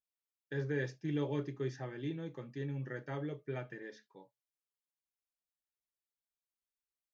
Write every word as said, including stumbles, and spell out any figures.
Es de estilo gótico isabelino y contiene un retablo plateresco.